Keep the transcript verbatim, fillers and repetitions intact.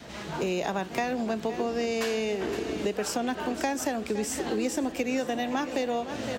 Eh, abarcar un buen poco de, de personas con cáncer, aunque hubiésemos querido tener más, pero